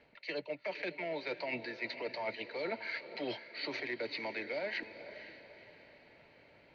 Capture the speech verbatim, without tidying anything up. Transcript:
qui répond parfaitement aux attentes des exploitants agricoles pour chauffer les bâtiments d'élevage.